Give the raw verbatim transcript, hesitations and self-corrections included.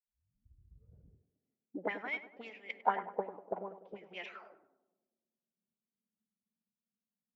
Давай первый альбом "Руки вверх".